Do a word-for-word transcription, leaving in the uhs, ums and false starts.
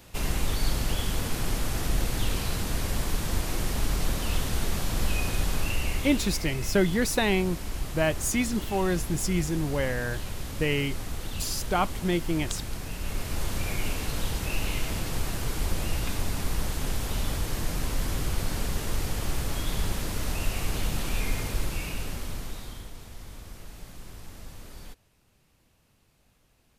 Interesting. So you're saying that season four is the season where they stopped making it. Sp-